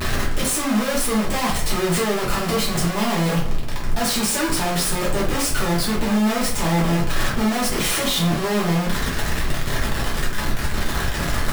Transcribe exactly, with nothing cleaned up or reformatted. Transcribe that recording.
It seemed worse than death to reveal the condition to Mary, as she sometimes thought that this course would be the most terrible, the most efficient warning.